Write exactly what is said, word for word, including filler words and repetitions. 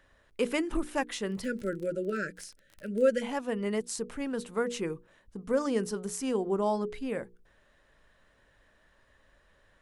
If imperfection tempered were the wax, and were the heaven in its supremest virtue, the brilliance of the seal would all appear.